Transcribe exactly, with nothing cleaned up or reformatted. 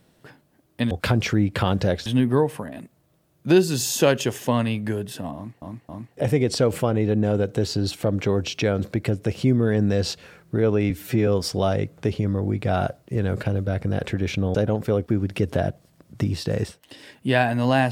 in a country context. His new girlfriend. This is such a funny, good song. I think it's so funny to know that this is from George Jones because the humor in this really feels like the humor we got, you know, kind of back in that traditional. I don't feel like we would get that these days. Yeah, and the last